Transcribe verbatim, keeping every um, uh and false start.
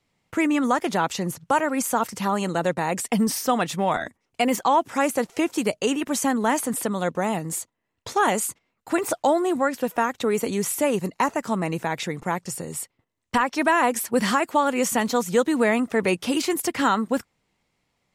premium luggage options, buttery soft Italian leather bags, and so much more. And is all priced at fifty to eighty percent less than similar brands. Plus, Quince only works with factories that use safe and ethical manufacturing practices. Pack your bags with high-quality essentials you'll be wearing for vacations to come with